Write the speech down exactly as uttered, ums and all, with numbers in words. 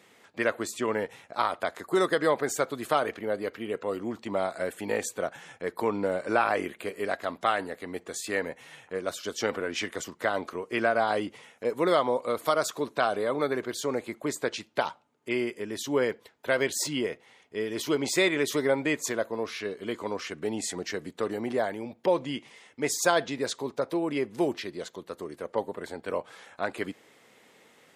della questione A T A C. Quello che abbiamo pensato di fare prima di aprire poi l'ultima eh, finestra eh, con l'A I R C e la campagna che mette assieme eh, l'Associazione per la ricerca sul cancro e la RAI, eh, volevamo eh, far ascoltare a una delle persone che questa città e, e le sue traversie, eh, le sue miserie, le sue grandezze la conosce, le conosce benissimo, cioè Vittorio Emiliani, un po' di messaggi di ascoltatori e voce di ascoltatori. Tra poco presenterò anche Vittorio.